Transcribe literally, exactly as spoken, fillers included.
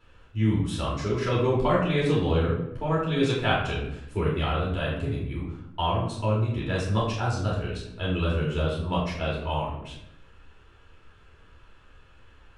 You, Sancho, shall go partly as a lawyer, partly as a captain, for in the island I am giving you, arms are needed as much as letters, and letters as much as arms.